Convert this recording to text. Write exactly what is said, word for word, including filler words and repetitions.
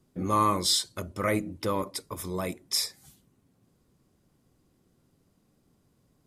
Mars, a bright dot of light.